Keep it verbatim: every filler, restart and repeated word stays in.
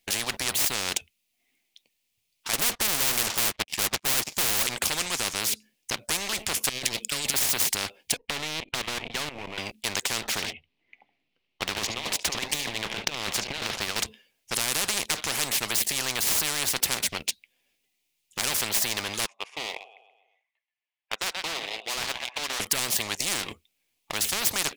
but he would be absurd. I had not been long in Hertfordshire before I saw, in common with others, that Bingley preferred his eldest sister to any other young woman in the country. But it was not till the evening of the dance at Netherfield that I had any apprehension of his feeling a serious attachment. I had often seen him in love before. At that ball, while I had the honour of dancing with you, I was first made